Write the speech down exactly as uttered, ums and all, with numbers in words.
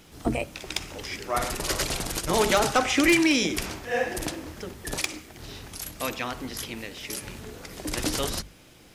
Okay. Oh shit, right. No, John, stop shooting me! Oh, Jonathan just came there to shoot me. That's so